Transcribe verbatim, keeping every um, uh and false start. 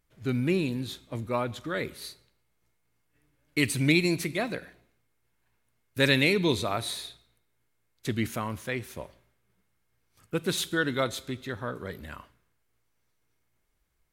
the means of God's grace. It's meeting together that enables us to be found faithful. Let the Spirit of God speak to your heart right now.